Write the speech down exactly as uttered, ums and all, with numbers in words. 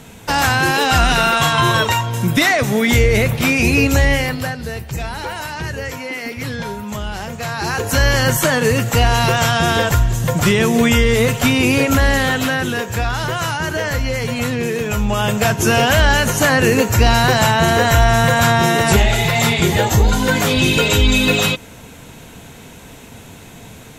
देऊ ललकार येईल मागाच सरकार देऊ ललकार येईल मागाच सरकार।